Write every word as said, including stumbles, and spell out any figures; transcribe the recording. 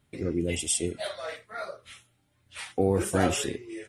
your relationship or friendship.